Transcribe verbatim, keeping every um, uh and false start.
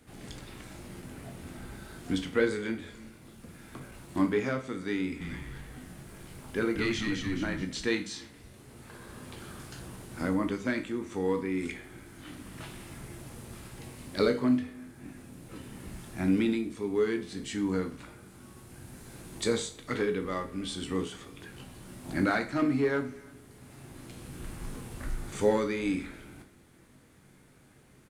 Mister President, on behalf of the delegation of the United States, I want to thank you for the eloquent and meaningful words that you have just uttered about Missus Roosevelt. And I come here for the